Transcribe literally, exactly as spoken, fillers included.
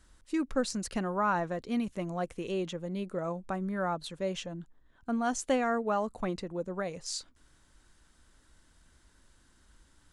Few persons can arrive at anything like the age of a Negro by mere observation, unless they are well acquainted with the race.